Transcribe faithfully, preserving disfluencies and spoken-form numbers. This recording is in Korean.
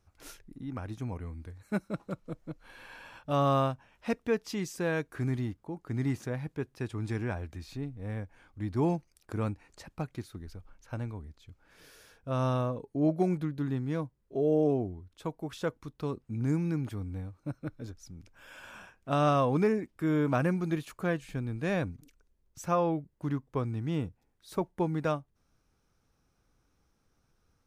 이 말이 좀 어려운데. 어, 햇볕이 있어야 그늘이 있고 그늘이 있어야 햇볕의 존재를 알듯이 예, 우리도 그런 쳇바퀴 속에서 사는 거겠죠. 어, 오공이이님이요. 오, 첫 곡 시작부터 늠름 좋네요. 하셨습니다. 아, 오늘 그 많은 분들이 축하해 주셨는데 사오구육번님이 속보입니다.